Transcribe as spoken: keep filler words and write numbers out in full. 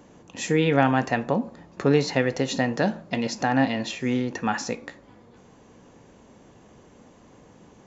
Sree Ramar Temple, Police Heritage Centre and Istana and Sri Temasek.